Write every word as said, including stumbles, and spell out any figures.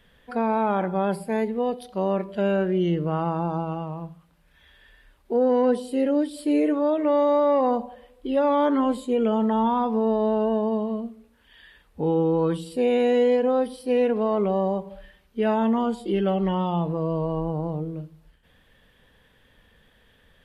Karva seď vodskort viva. Osir osir volo Janosilo navo. Osir osir volo Janosilo navo.